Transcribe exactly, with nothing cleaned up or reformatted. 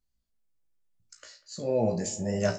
そうですね。やっ